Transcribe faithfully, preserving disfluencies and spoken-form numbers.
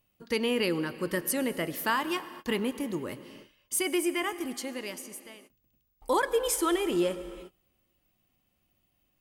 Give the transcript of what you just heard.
ottenere una quotazione tariffaria, premete due. Se desiderate ricevere assistenza... Ordini suonerie.